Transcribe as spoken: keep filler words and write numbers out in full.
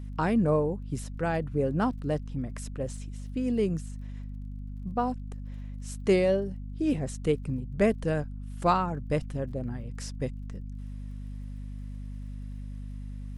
I know his pride will not let him express his feelings, but still he has taken it better, far better than I expected.